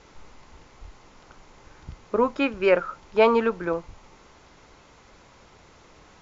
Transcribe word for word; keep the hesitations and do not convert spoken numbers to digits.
руки вверх я не люблю